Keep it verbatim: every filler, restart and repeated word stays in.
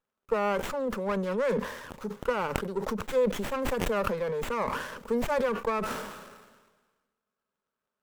국가 총동원령은 국가 그리고 국제 비상사태와 관련해서 군사력과